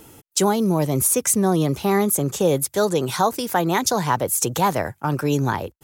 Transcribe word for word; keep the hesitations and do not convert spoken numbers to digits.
Join more than six million parents and kids building healthy financial habits together on Greenlight.